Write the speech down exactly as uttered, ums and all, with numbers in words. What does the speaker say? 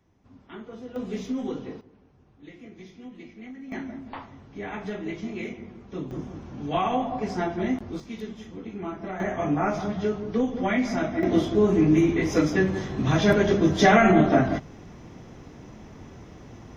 आमतौर से लोग विष्णु बोलते थे, लेकिन विष्णु लिखने में नहीं आता कि आप जब लिखेंगे तो वाव के साथ में उसकी जो छोटी मात्रा है और लास्ट में जो दो पॉइंट्स आते हैं उसको हिंदी संस्कृत भाषा का जो उच्चारण होता है